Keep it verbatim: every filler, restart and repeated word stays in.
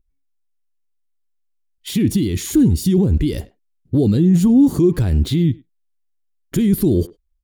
世界瞬息万变，我们如何感知？追溯